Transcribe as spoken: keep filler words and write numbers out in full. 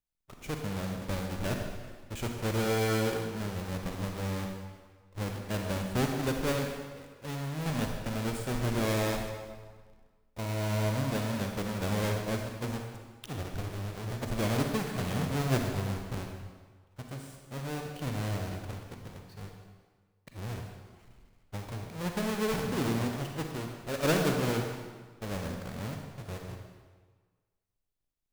sok minden felvihet, és akkor megmondhatom maga, hogy ebben fog, illetve én nem vettem először, hogy a, a minden, mindenkor, mindenhol az, az, az, az, az ugye amerikai? Nem, hát ez, az a kéne ellennek a produkció. Kéne? Nekem azért ez tényleg, most a rendező az amerikai, nem?